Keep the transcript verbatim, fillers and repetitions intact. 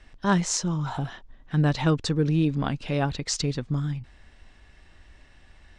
I saw her, and that helped to relieve my chaotic state of mind.